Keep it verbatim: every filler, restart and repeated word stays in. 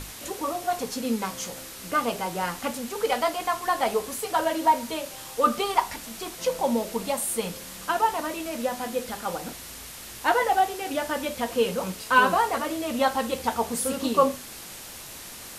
tukola okuba tekiri nakyo galegaya kati jjukira gagenda kulagayo okusinga lwali badde odeera kati gye kikoma okulya ssente abaana balina ebyapa by'ettaka wano abaana balina ebyapa by'ettaka eno abaana balina ebyapa by'ettaka ku sikiiro